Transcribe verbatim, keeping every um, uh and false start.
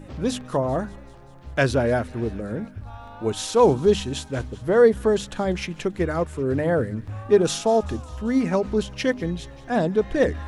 This car, as I afterward learned, was so vicious that the very first time she took it out for an airing, it assaulted three helpless chickens and a pig.